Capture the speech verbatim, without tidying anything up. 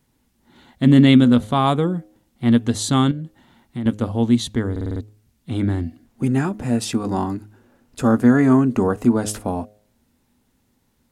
In the name of the Father, and of the Son, and of the Holy Spirit. Amen. We now pass you along to our very own Dorothy Westfall.